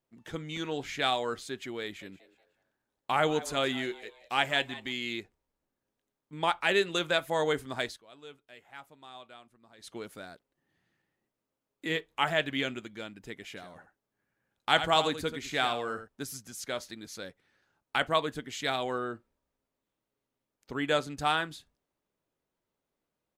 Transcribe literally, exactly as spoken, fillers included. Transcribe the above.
communal shower situation. I will tell you, I had to be my I didn't live that far away from the high school. I lived a half a mile down from the high school, if that. It I had to be under the gun to take a shower. I probably, I probably took, took a shower, shower. This is disgusting to say. I probably took a shower three dozen times.